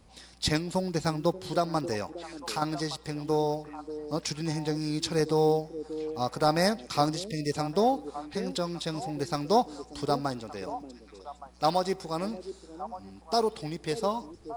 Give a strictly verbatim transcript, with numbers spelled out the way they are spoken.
쟁송 대상도 부담만 돼요. 강제 집행도 어, 주둔 행정이 철회도 어, 그 다음에 강제 집행 대상도 행정 쟁송 대상도 부담만 인정돼요. 나머지 부과는 음, 따로 독립해서